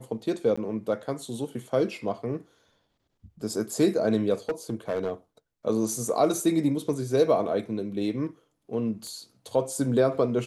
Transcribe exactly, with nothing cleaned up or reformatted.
konfrontiert werden und da kannst du so viel falsch machen, das erzählt einem ja trotzdem keiner. Also, es ist alles Dinge, die muss man sich selber aneignen im Leben und trotzdem lernt man in der